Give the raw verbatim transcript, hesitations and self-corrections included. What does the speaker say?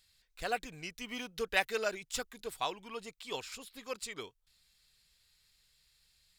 খেলাটির নীতিবিরুদ্ধ ট্যাকল আর ইচ্ছাকৃত ফাউলগুলো যে কী অস্বস্তিকর ছিল!